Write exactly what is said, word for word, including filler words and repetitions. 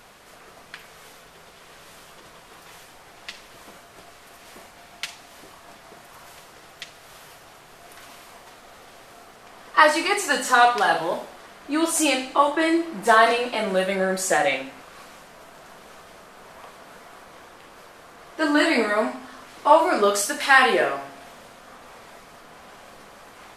As you get to the top level, you will see an open dining and living room setting. The living room overlooks the patio.